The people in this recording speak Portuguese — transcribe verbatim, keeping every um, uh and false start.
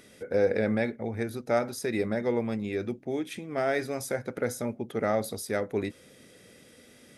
É, é me- o resultado seria megalomania do Putin, mais uma certa pressão cultural, social, política